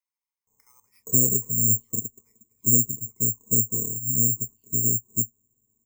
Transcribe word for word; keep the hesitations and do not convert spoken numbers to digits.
Coalition airstrikes later destroyed several north of Kuwait cities.